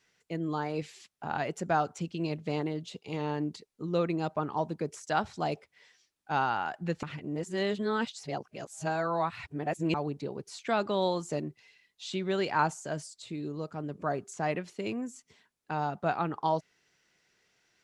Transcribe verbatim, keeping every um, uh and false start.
in life. Uh, it's about taking advantage and loading up on all the good stuff. Like uh, the how we deal with struggles. And she really asks us to look on the bright side of things, uh, but on all